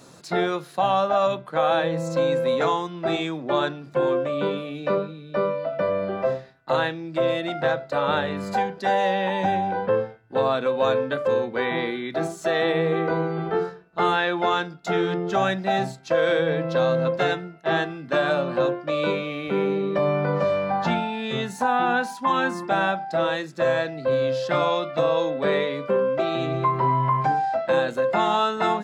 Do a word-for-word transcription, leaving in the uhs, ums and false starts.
to follow Christ, he's the only one for me. I'm getting baptized today. What a wonderful way to say, I want to join his church. I'll help them and they'll help me. Jesus was baptized and he showed the way for me. As I follow